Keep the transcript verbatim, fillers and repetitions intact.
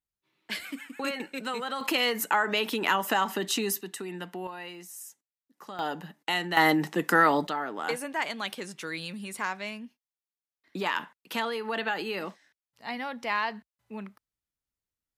When the little kids are making Alfalfa choose between the boys' club and then the girl, Darla. Isn't that in, like, his dream he's having? Yeah. Kelly, what about you? I know Dad, when